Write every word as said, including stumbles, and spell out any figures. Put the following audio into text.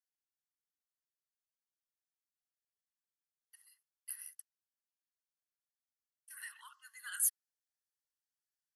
Evet. Değil mi? Orada biraz